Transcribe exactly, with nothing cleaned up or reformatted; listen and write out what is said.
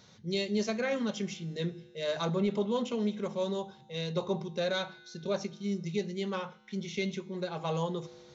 Nie, nie zagrają na czymś innym e, albo nie podłączą mikrofonu e, do komputera w sytuacji, kiedy nie ma pięćdziesięciu kunde Avalonów,